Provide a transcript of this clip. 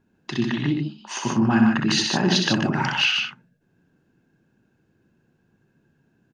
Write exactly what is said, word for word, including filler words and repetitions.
triclínic formant cristalls tabulars.